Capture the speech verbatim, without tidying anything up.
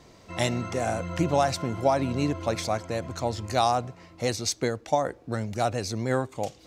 And uh, people ask me, why do you need a place like that? Because God has a spare part room. God has a miracle